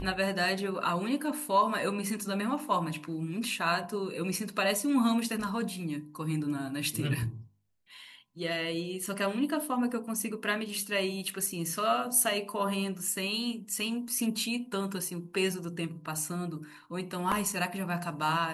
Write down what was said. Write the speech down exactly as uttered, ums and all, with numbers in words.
Na verdade, eu- a única forma, eu me sinto da mesma forma, tipo, muito chato. Eu me sinto parece um hamster na rodinha, correndo na, na esteira. Uhum. E aí, só que a única forma que eu consigo pra me distrair, tipo assim, só sair correndo sem, sem sentir tanto assim o peso do tempo passando, ou então, ai, será que já vai acabar?